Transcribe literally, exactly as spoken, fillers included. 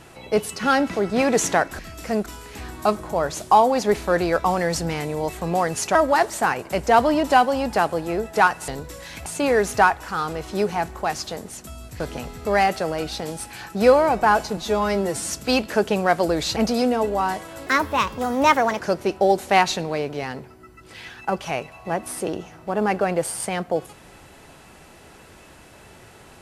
It's time for you to start. Con of course, always refer to your owner's manual for more instructions. Our website at w w w dot sears dot com if you have questions. Cooking. Congratulations, you're about to join the speed cooking revolution. And do you know what? I'll bet you'll never want to cook the old-fashioned way again. Okay, let's see. What am I going to sample?